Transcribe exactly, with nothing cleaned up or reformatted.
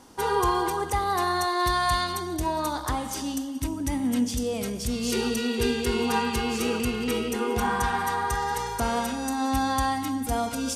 不当我爱情不能前进。